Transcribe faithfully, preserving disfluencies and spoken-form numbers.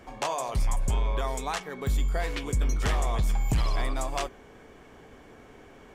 balls. Don't like her, but she crazy with them jaws. Ain't no hoe.